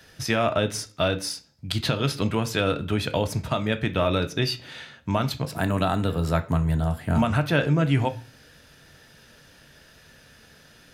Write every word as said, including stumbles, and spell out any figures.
Ja, als, als Gitarrist, und du hast ja durchaus ein paar mehr Pedale als ich, manchmal... Das eine oder andere sagt man mir nach, ja. Man hat ja immer die Hoffnung,